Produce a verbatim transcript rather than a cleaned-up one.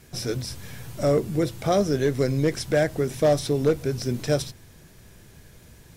acids uh, was positive when mixed back with phospholipids and tested.